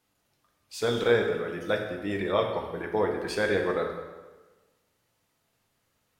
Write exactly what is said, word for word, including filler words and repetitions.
Sel reedel olid Läti piiril alkoholipoodides järjekorrad.